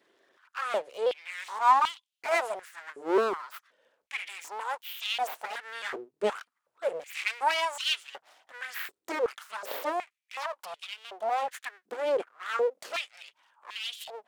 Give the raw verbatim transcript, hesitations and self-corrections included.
I've eaten all even full of moth, but it has not satisfied me a bit. I'm as hungry as ever, and my stomach feels so empty that I'm obliged to bring it around tightly, or I shall